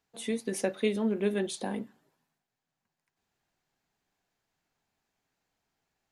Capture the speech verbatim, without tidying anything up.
Pontius de sa prison de Loevestein.